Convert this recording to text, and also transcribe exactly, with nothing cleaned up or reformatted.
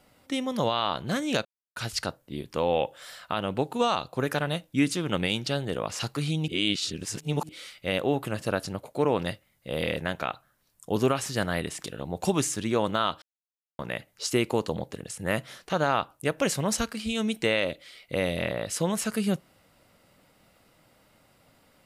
っていうものは何が価値かっていうと、あの、僕はこれからね、YouTube のメインチャンネルは作品にするにも、えー、多くの人たちの心をね、えー、なんか、踊らすじゃないですけれども、鼓舞するような、をね、していこうと思ってるんですね。ただ、やっぱりその作品を見て、えー、その作品を